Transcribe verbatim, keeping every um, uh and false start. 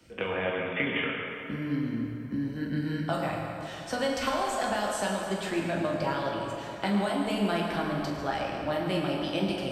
that they'll have in the future. Mm-hmm, mm-hmm, mm-hmm. Okay. So then tell us about some of the treatment modalities and when they might come into play, when they might be indicated.